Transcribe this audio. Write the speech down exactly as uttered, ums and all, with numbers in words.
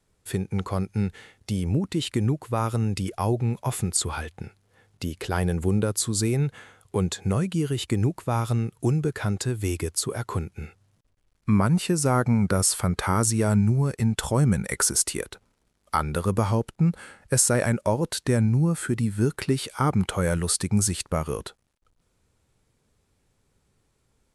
finden konnten, die mutig genug waren, die Augen offen zu halten, die kleinen Wunder zu sehen und neugierig genug waren, unbekannte Wege zu erkunden. Manche sagen, dass Fantasia nur in Träumen existiert. Andere behaupten, es sei ein Ort, der nur für die wirklich Abenteuerlustigen sichtbar wird.